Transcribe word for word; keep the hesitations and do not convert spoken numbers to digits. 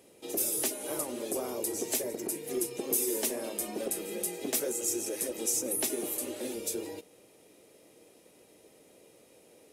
I don't know why I was attracted to you. Here and now and never been. Your presence is a heaven sent gift, you angel.